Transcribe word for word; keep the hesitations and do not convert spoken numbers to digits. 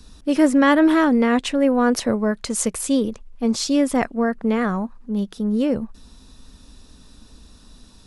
Because Madam Hao naturally wants her work to succeed, and she is at work now, making you.